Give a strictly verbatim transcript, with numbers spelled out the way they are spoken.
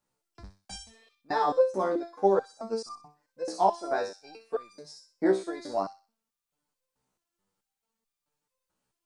Now let's learn the chorus of the song. This also has eight phrases. Here's phrase one.